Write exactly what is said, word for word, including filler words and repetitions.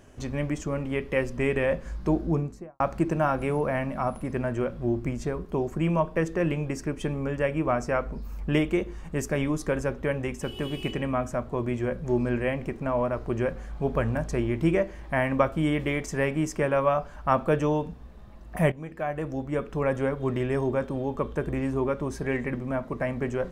जितने भी स्टूडेंट ये टेस्ट दे रहे हैं तो उनसे आप कितना आगे हो एंड आप कितना जो है वो पीछे हो। तो फ्री मॉक टेस्ट है, लिंक डिस्क्रिप्शन में मिल जाएगी, वहाँ से आप लेके इसका यूज़ कर सकते हो एंड देख सकते हो कि कितने मार्क्स आपको अभी जो है वो मिल रहे हैं एंड कितना और आपको जो है वो पढ़ना चाहिए, ठीक है। एंड बाकी ये डेट्स रहेगी। इसके अलावा आपका जो एडमिट कार्ड है वो भी अब थोड़ा जो है वो डिले होगा, तो वो कब तक रिलीज़ होगा तो उससे रिलेटेड भी मैं आपको टाइम पे जो है